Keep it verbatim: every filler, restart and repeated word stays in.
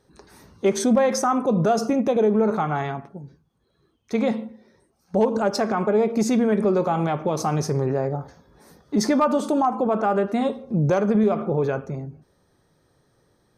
एक सुबह एक शाम को दस दिन तक रेगुलर खाना है आपको, ठीक है। बहुत अच्छा काम करेगा, किसी भी मेडिकल दुकान में आपको आसानी से मिल जाएगा। इसके बाद दोस्तों हम आपको बता देते हैं दर्द भी आपको हो जाती है।